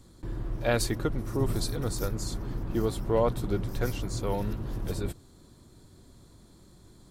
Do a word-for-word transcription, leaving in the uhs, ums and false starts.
As he couldn't prove his innocence, he was brought to the detention zone as if